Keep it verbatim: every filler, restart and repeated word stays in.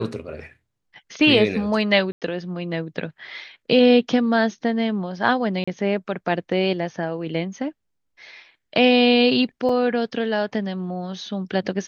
Neutro para mí. Sí, Frío y es neutro. muy neutro, es muy neutro. Eh, ¿qué más tenemos? Ah, bueno, ese por parte del asado huilense. Eh, y por otro lado tenemos un plato que